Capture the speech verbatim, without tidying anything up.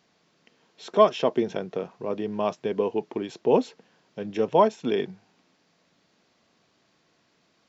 Scotts Shopping Centre Radin Mas Neighbourhood Police Post and Jervois Lane